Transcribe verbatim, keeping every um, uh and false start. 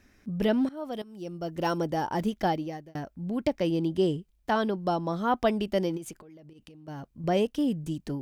ಬ್ರಹ್ಮಾವರಂ ಎಂಬ ಗ್ರಾಮದ ಅಧಿಕಾರಿಯಾದ ಬೂಟಕಯ್ಯನಿಗೆ ತಾನೊಬ್ಬ ಮಹಾಪಂಡಿತನೆನಿಸಿಕೊಳ್ಳಬೇಕೆಂಬ ಬಯಕೆ ಇದ್ದೀತು.